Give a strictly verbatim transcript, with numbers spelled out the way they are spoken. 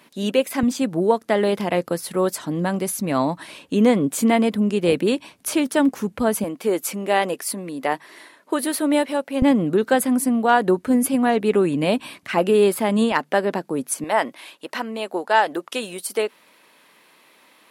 이백삼십오억 달러에 달할 것으로 전망됐으며 이는 지난해 동기 대비 칠 점 구 퍼센트 증가한 액수입니다. 호주 소매업협회는 물가 상승과 높은 생활비로 인해 가계 예산이 압박을 받고 있지만 이 판매고가 높게 유지될